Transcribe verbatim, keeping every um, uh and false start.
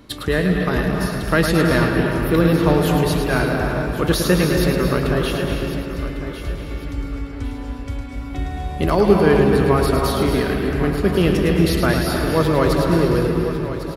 Creating plans, tracing a boundary, filling in holes from missing data, or just setting the centre of rotation. In older versions of iSight Studio, when clicking into empty space, it wasn't always clear whether